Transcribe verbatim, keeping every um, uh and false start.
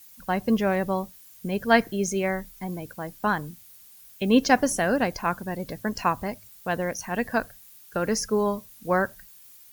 make life enjoyable, make life easier, and make life fun. In each episode, I talk about a different topic, whether it's how to cook, go to school, work,